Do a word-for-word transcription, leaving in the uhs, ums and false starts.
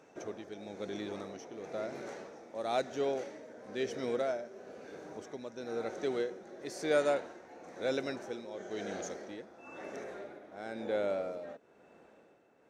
छोटी फिल्मों का रिलीज़ होना मुश्किल होता है और आज जो देश में हो रहा है उसको मद्देनज़र रखते हुए इससे ज़्यादा रेलेवेंट फिल्म और कोई नहीं हो सकती है। एंड